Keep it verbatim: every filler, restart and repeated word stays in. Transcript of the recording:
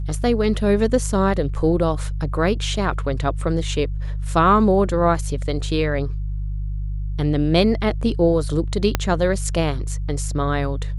As they went over the side and pulled off, a great shout went up from the ship, far more derisive than cheering. And the men at the oars looked at each other askance and smiled.